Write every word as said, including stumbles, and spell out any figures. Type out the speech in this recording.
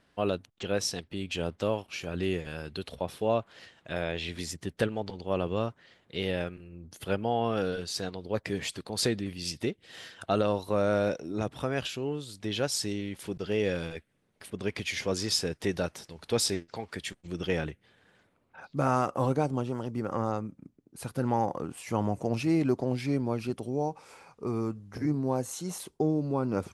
Moi, la Grèce, c'est un pays que j'adore. Je suis allé euh, deux, trois fois. Euh, j'ai visité tellement d'endroits là-bas. Et euh, vraiment, euh, c'est un endroit que je te conseille de visiter. Alors, euh, la première chose, déjà, c'est il faudrait, euh, faudrait que tu choisisses euh, tes dates. Donc, toi, c'est quand que tu voudrais aller? Bah, regarde, moi j'aimerais bien, euh, certainement euh, sur mon congé. Le congé, moi j'ai droit euh, du mois six au mois neuf.